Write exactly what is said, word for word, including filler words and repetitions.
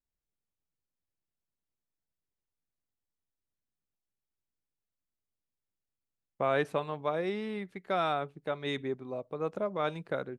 Pai, só não vai ficar, ficar meio bêbado lá pra dar trabalho, hein, cara.